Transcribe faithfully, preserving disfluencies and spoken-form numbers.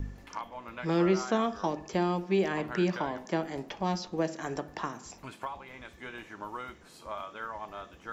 Marissa Hotel, V I P Hotel, and Tuas West Underpass. This probably ain't as good as your Maruks. Uh, they're on uh, the